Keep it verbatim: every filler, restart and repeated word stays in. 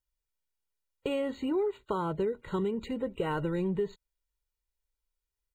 Is your father coming to the gathering this